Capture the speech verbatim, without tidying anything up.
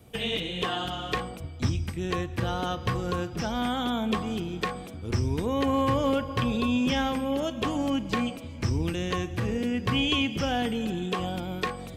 एक ताप कांदी रोटियां वो दूजी उड़क दी बड़ियां।